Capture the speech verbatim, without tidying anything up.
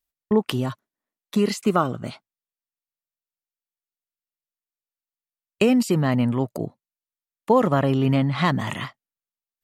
Lukija Kirsti Valve. Ensimmäinen luku. Porvarillinen hämärä.